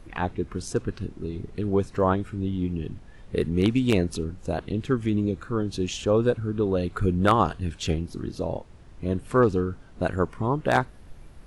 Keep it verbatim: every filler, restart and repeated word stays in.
acted precipitately in withdrawing from the Union, it may be answered that intervening occurrences show that her delay could not have changed the result, and further, that her prompt act